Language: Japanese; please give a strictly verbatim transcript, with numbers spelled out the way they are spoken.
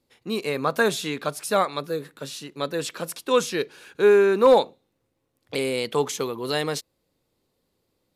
に、えー、又吉克樹さん又吉克樹投手の、えー、トークショーがございました。